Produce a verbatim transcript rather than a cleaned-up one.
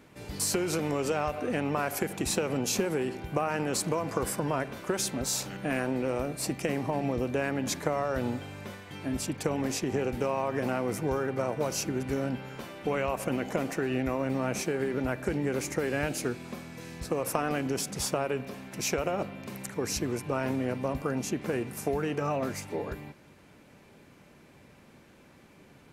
Susan was out in my fifty-seven Chevy buying this bumper for my Christmas, and uh, she came home with a damaged car, and, and she told me she hit a dog, and I was worried about what she was doing way off in the country, you know, in my Chevy, and I couldn't get a straight answer. So I finally just decided to shut up. Of course, she was buying me a bumper, and she paid forty dollars for it.